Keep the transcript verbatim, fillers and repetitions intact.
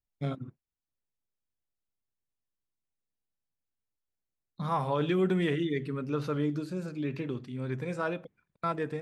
हाँ हाँ, हॉलीवुड में यही है कि मतलब सब एक दूसरे से रिलेटेड होती है और इतने सारे बना देते हैं